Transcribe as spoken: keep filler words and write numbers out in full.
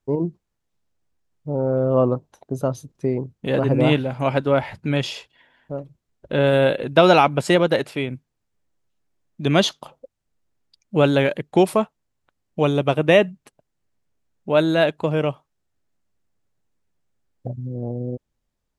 اتنين. آه غلط، تسعة وستين. يا دي واحد واحد. النيلة، واحد واحد ماشي. آه. آه، الدولة العباسية بدأت فين؟ دمشق، ولا الكوفة، ولا بغداد، ولا القاهرة؟